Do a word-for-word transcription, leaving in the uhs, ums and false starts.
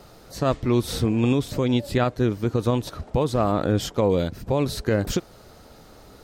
plus mnóstwo inicjatyw wychodzących poza szkołę w Polskę.